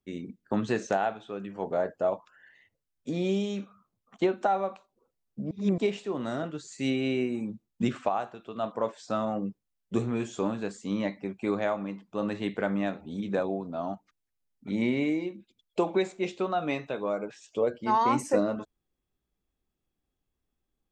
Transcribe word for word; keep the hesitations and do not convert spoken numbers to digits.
E, como você sabe, eu sou advogado e tal. E eu tava me questionando se de fato eu tô na profissão dos meus sonhos, assim, aquilo que eu realmente planejei para minha vida ou não. E tô com esse questionamento agora. Estou aqui Nossa, pensando.